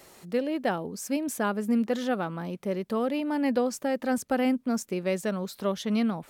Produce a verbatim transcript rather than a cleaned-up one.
Dilida, u svim saveznim državama i teritorijima nedostaje transparentnosti vezano uz trošenje novca.